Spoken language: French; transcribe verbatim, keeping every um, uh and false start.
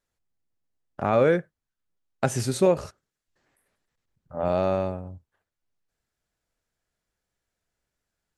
Ah ouais? Ah, c'est ce soir? Ah.